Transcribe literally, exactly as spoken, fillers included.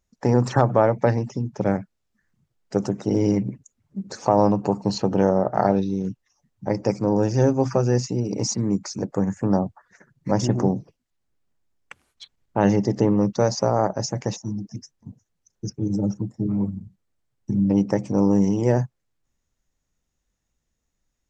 tem um trabalho para a gente entrar. Tanto que, falando um pouquinho sobre a área de, a tecnologia, eu vou fazer esse, esse mix depois no final. Mas, Uhum. tipo, a gente tem muito essa, essa questão de que as pessoas acham que no meio de tecnologia